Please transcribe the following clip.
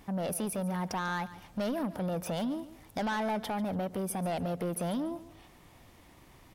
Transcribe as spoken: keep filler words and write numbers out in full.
အမေအစီအစဉ်များတိုင်းမဲရုံဖွင့်လှစ်ခြင်းမြန်မာလက်ထရောနစ်မဲပေးစံနဲ့မဲပေးခြင်း